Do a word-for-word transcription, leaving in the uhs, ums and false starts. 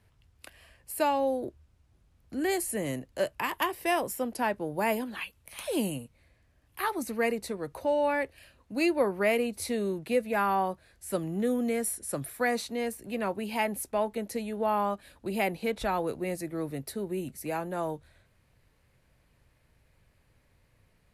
So, listen, uh, I, I felt some type of way. I'm like, dang, I was ready to record. We were ready to give y'all some newness, some freshness. You know, we hadn't spoken to you all. We hadn't hit y'all with Wednesday Groove in two weeks. Y'all know